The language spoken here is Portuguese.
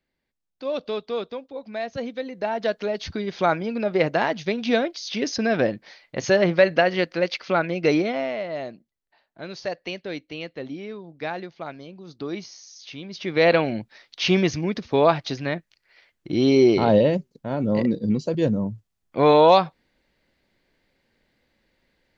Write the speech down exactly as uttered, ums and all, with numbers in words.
Tô, tô, tô, tô um pouco, mas essa rivalidade Atlético e Flamengo, na verdade, vem de antes disso, né, velho? Essa rivalidade de Atlético e Flamengo aí é anos setenta, oitenta ali, o Galo e o Flamengo, os dois times tiveram times muito fortes, né? Ah, E, é? Ah, não, eu não sabia não. ó,